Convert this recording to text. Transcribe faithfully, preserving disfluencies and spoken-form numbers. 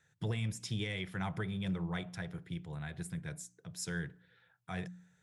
blames T A for not bringing in the right type of people. And I just think that's absurd. I